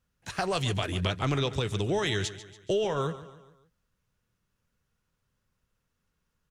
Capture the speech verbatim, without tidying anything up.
I love you, buddy, but I'm going to go play for the Warriors. Or